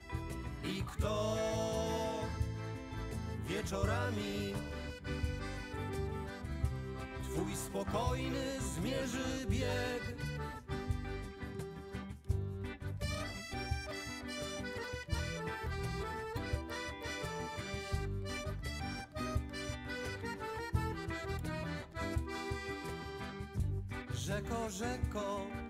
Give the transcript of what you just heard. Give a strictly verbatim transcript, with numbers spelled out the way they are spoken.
I kto wieczorami twój spokojny zmierzy bieg? Rzeko, rzeko,